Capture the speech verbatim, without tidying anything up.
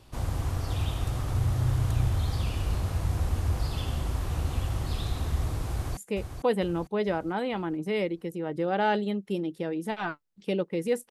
Es que pues él no puede llevar nadie a amanecer y que si va a llevar a alguien tiene que avisar, que lo que sí es